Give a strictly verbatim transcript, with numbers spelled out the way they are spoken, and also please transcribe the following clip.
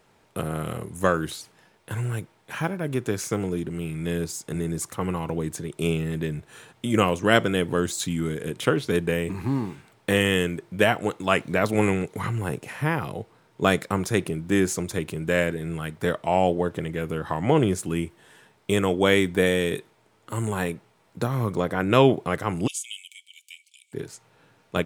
uh, verse. And I'm like, how did I get that simile to mean this? And then it's coming all the way to the end. And, you know, I was rapping that verse to you at, at church that day. Mm-hmm. And that one, like, that's one of them where I'm like, how? Like, I'm taking this, I'm taking that. And, like, they're all working together harmoniously in a way that I'm like, dog, like, I know, like, I'm listening to people that think like this. Like,